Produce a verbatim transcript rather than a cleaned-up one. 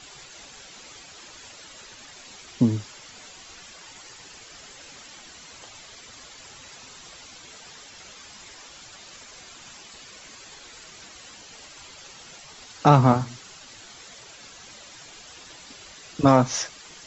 Hum. Aham. Nossa.